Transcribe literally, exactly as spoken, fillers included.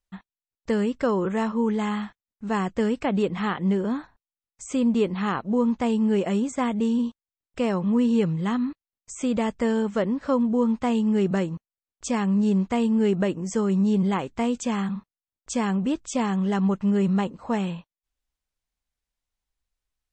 tới cậu Rahula, và tới cả điện hạ nữa. Xin điện hạ buông tay người ấy ra đi. Kẻo nguy hiểm lắm. Siddhartha vẫn không buông tay người bệnh. Chàng nhìn tay người bệnh rồi nhìn lại tay chàng. Chàng biết chàng là một người mạnh khỏe.